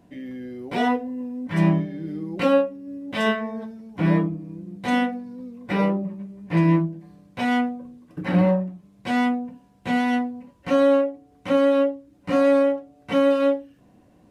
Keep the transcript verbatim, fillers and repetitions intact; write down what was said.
two, one, two, one, two, one, two.